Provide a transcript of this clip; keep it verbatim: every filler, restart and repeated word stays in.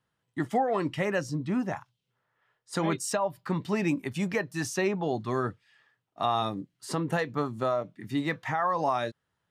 Your four oh one K doesn't do that. So right. It's self-completing. If you get disabled or um, some type of, uh, if you get paralyzed,